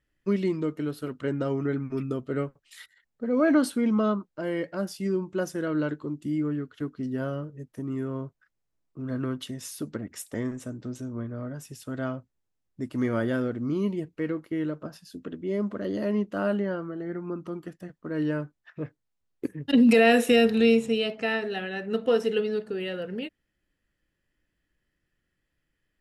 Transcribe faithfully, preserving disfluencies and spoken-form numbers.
Muy lindo que lo sorprenda a uno el mundo, pero, pero bueno, Swilma, eh, ha sido un placer hablar contigo. Yo creo que ya he tenido una noche súper extensa, entonces bueno, ahora sí es hora de que me vaya a dormir y espero que la pases súper bien por allá en Italia. Me alegro un montón que estés por allá. Gracias, Luis. Y acá, la verdad, no puedo decir lo mismo que voy a ir a dormir.